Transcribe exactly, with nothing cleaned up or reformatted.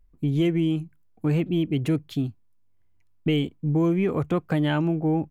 yewi o heɓi ɓe jokki ɓe bo wi o tokka nyamugo